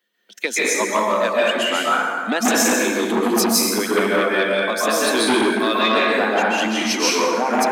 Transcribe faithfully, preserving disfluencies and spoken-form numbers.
Kezdjük abban a Erős messze szerint a Tóci könyvben, a szerző a legendás zsízsor.